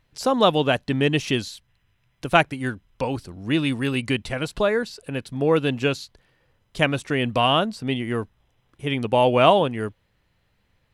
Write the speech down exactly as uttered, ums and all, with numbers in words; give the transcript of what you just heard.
some level that diminishes the fact that you're both really, really good tennis players, and it's more than just chemistry and bonds. I mean, you're hitting the ball well, and you're